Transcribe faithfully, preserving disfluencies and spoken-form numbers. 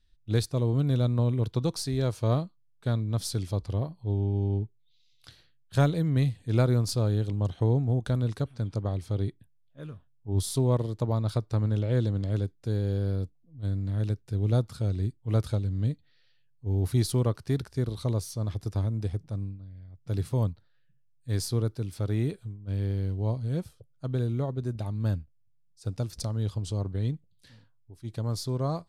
ليش طلبوا مني؟ لأنه الأرثوذكسي يافا كان نفس الفترة، وخال أمي إلاريون صايغ المرحوم هو كان الكابتن تبع الفريق. حلو. والصور طبعا أخذتها من العيلة، من عيلة من عيلة ولاد خالي ولاد خال أمي، وفي صورة كتير كتير خلص أنا حطيتها عندي حتى على التليفون، صورة الفريق واقف قبل اللعبة ضد عمان سنة ألف وتسعمية وخمسة وأربعين، وفي كمان صورة